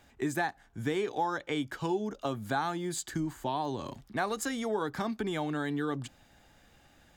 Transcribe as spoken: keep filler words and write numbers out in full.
is that they are a code of values to follow. Now, let's say you were a company owner and your objective